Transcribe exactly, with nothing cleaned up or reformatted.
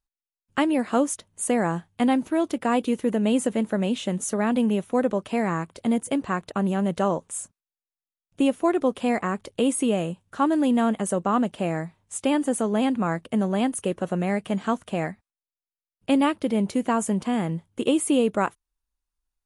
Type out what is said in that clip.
I'm your host, Sarah, and I'm thrilled to guide you through the maze of information surrounding the Affordable Care Act and its impact on young adults. The Affordable Care Act, A C A, commonly known as Obamacare, stands as a landmark in the landscape of American healthcare. Enacted in two thousand ten, the A C A brought